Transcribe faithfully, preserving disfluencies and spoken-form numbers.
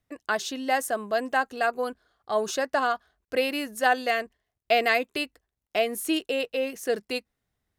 आशिल्ल्या संबंदाक लागून अंशतः प्रेरीत जाल्ल्यान एनआयटीक एनसीएए सर्तीक